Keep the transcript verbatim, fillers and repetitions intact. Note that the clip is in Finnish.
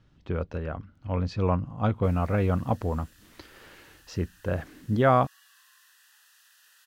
työtä ja olin silloin aikoinaan Reijon apuna sitten. Ja